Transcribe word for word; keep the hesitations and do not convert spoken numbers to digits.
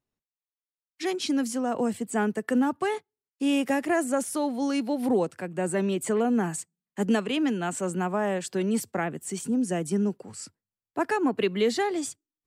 Женщина взяла у официанта канапе и как раз засовывала его в рот, когда заметила нас, одновременно осознавая, что не справится с ним за один укус. Пока мы приближались,